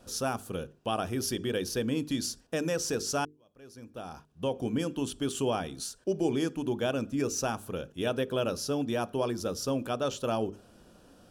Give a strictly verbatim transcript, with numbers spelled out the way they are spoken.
safra. Para receber as sementes, é necessário apresentar documentos pessoais, o boleto do Garantia Safra e a declaração de atualização cadastral